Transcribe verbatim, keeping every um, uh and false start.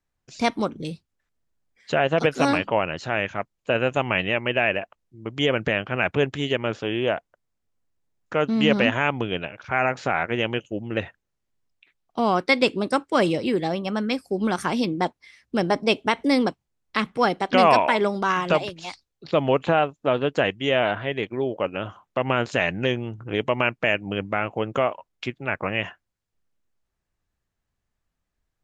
แทบหมดเลยใช่ถ้าเป็นสแล้วก็มัยก่อนอ่ะใช่ครับแต่ถ้าสมัยเนี้ยไม่ได้แล้วเบี้ยมันแพงขนาดเพื่อนพี่จะมาซื้ออ่ะก็เบี้ยไปอือหือห้าหมื่นอ่ะค่ารักษาก็ยังไม่คุ้มเลยอ๋อแต่เด็กมันก็ป่วยเยอะอยู่แล้วอย่างเงี้ยมันไม่คุ้มเหรอคะเห็นแบบเหมือนแบบเด็กแป๊บหนึ่งแบบอ่ะป่วยแป๊บหนึ่ก็งก็ไปโรงพยาบาลแล้สวอย่างเงี้ยสมมติถ้าเราจะจ่ายเบี้ยให้เด็กลูกก่อนเนอะประมาณแสนหนึ่งหรือประมาณแปดหมื่นบางคนก็คิดหนักแล้วไง